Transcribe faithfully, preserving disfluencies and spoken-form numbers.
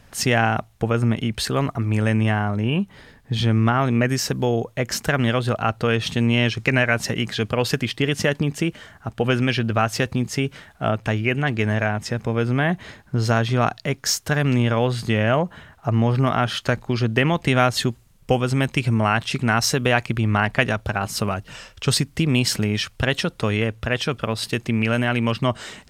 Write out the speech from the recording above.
povedzme Y a mileniáli, že mali medzi sebou extrémny rozdiel a to ešte nie, že generácia X, že proste tí štyridsiatnici a povedzme, že dvadsiatnici, tá jedna generácia povedzme, zažila extrémny rozdiel a možno až takú, že demotiváciu povedzme tých mladších na sebe, aký by mákať a pracovať. Čo si ty myslíš? Prečo to je? Prečo proste tí mileniáli možno